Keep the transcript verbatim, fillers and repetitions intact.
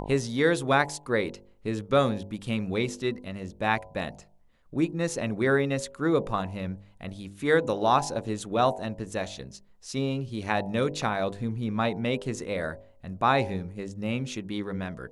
His years waxed great, his bones became wasted, and his back bent. Weakness and weariness grew upon him, and he feared the loss of his wealth and possessions, seeing he had no child whom he might make his heir, and by whom his name should be remembered.